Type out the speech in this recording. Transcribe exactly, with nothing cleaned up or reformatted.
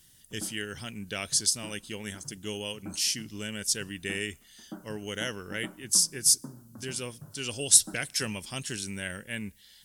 if you're hunting ducks. It's not like you only have to go out and shoot limits every day or whatever, right? It's it's there's a there's a whole spectrum of hunters in there, and